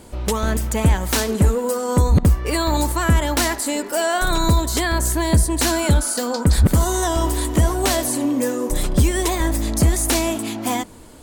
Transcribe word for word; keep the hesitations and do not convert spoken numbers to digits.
One telephone you rule, you'll find out where to go. Just listen to your soul, follow the words you know. You have to stay happy.